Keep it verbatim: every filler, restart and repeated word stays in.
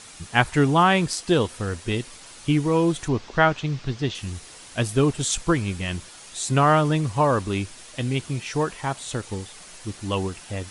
After lying still for a bit, he rose to a crouching position, as though to spring again, snarling horribly and making short half circles with lowered head.